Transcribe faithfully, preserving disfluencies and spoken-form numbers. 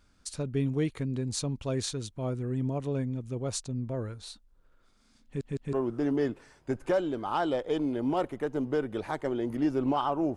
had been weakened in some places by the remodeling of the western boroughs. والديلي ميل تتكلم على ان مارك كاتنبرج الحكم الانجليزي المعروف